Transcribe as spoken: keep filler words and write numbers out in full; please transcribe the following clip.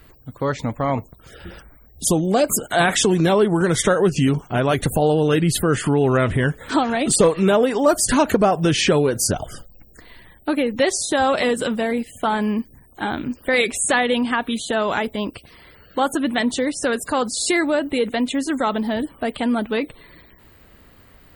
Of course, no problem. So let's actually, Nellie, we're going to start with you. I like to follow a ladies first rule around here. All right. So, Nellie, let's talk about the show itself. Okay, this show is a very fun, um, very exciting, happy show, I think. Lots of adventures. So it's called Sherwood, The Adventures of Robin Hood by Ken Ludwig.